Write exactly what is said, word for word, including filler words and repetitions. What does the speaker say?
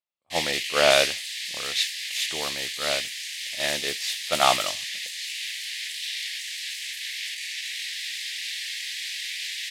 homemade bread or a store-made bread, and it's phenomenal.